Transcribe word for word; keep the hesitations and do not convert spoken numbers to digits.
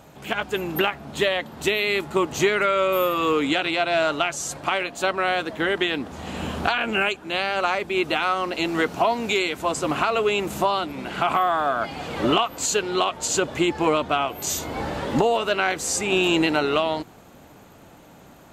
Captain Blackjack, Dave Kojiro, yada yada, last pirate samurai of the Caribbean. And right now I be down in Roppongi for some Halloween fun. Haha, lots and lots of people about. More than I've seen in a long